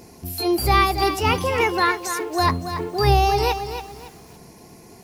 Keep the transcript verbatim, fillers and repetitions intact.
Inside the Jack in the Box, what will it